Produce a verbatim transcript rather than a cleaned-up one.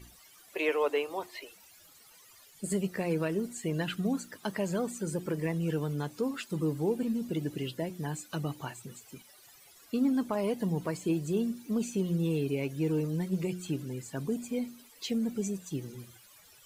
Природа эмоций. За века эволюции наш мозг оказался запрограммирован на то, чтобы вовремя предупреждать нас об опасности. Именно поэтому по сей день мы сильнее реагируем на негативные события, чем на позитивные.